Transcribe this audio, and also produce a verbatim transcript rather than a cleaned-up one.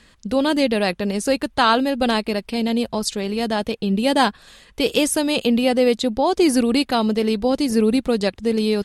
ਦੋਨਾਂ ਦੇ ਡਾਇਰੈਕਟਰ ਨੇ। ਸੋ ਇੱਕ ਤਾਲਮੇਲ ਬਣਾ ਕੇ ਰੱਖਿਆ ਇਹਨਾਂ ਨੇ ਆਸਟ੍ਰੇਲੀਆ ਦਾ ਅਤੇ ਇੰਡੀਆ ਦਾ। ਅਤੇ ਇਸ ਸਮੇਂ ਇੰਡੀਆ ਦੇ ਵਿੱਚ ਬਹੁਤ ਹੀ ਜ਼ਰੂਰੀ ਕੰਮ ਦੇ ਲਈ, ਬਹੁਤ ਹੀ ਜ਼ਰੂਰੀ ਪ੍ਰੋਜੈਕਟ ਦੇ ਲਈ